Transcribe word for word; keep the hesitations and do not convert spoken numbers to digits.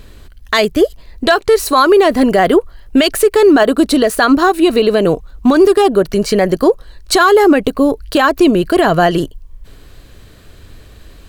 అయితే డాక్టర్ స్వామినాథన్ గారు మెక్సికన్ మరుగుజ్జుల సంభావ్య విలువను ముందుగా గుర్తించినందుకు చాలా మటుకు ఖ్యాతి మీకు రావాలి.